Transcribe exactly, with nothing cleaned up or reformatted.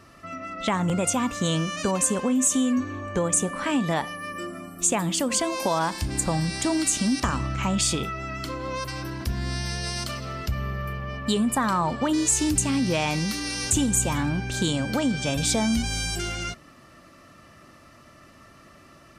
让您的家庭多些温馨，多些快乐，享受生活从钟情岛开始，营造温馨家园，尽享品味人生。